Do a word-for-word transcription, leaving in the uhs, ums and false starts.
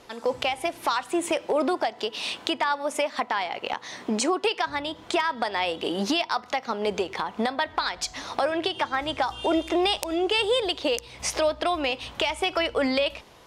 को कैसे फारसी से उर्दू करके किताबों से हटाया गया, झूठी कहानी क्या बनाई गई, ये अब तक हमने देखा। नंबर पाँच, और उनकी कहानी का उनने उनके ही लिखे स्त्रोत्रों में कैसे कोई उल्लेख